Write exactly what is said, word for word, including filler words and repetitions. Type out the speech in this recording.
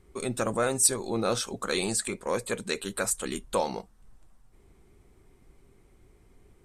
інтервенцію у наш український простір декілька століть тому.